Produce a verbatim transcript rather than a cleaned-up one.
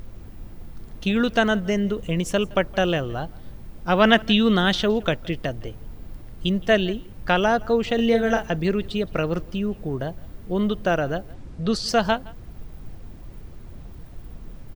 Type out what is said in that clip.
ಕೀಳುತನದ್ದೆಂದು ಎಣಿಸಲ್ಪಟ್ಟಲ್ಲೆಲ್ಲ ಅವನತಿಯೂ ನಾಶವೂ ಕಟ್ಟಿಟ್ಟದ್ದೇ. ಇಂಥಲ್ಲಿ ಕಲಾಕೌಶಲ್ಯಗಳ ಅಭಿರುಚಿಯ ಪ್ರವೃತ್ತಿಯೂ ಕೂಡ ಒಂದು ಥರದ ದುಸ್ಸಹ